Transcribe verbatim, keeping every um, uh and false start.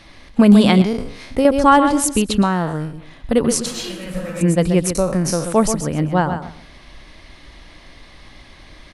When he ended, they applauded his speech mildly, but it was chiefly for the reason that he had spoken so forcibly and well.